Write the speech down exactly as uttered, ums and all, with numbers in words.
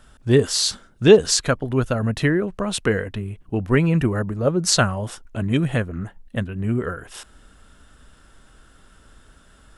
This, this, coupled with our material prosperity, will bring into our beloved South a new heaven and a new earth.